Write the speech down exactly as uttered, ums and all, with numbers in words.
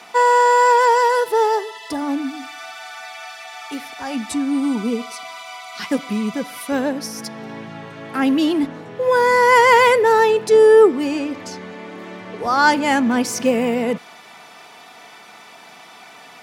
ever done. If I do it, I'll be the first. I mean, when I do it, why am I scared?